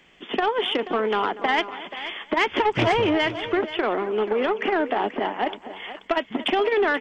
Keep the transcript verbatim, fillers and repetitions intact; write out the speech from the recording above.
fellowship or not. That's, that's okay. That's scriptural. We don't care about that. But the children are